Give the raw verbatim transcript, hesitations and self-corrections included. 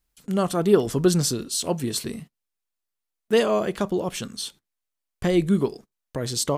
Not ideal for businesses, obviously. There are a couple options. Pay Google, prices start